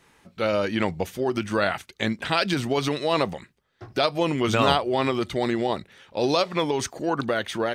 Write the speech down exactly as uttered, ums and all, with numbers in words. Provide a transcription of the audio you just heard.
uh, you know, before the draft, and Hodges wasn't one of them. Devlin was no. not one of the twenty-one. eleven of those quarterbacks were